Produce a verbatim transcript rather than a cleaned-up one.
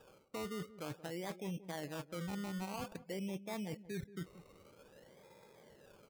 Poruzko saiakuntza errenomenoak benetan existitzen.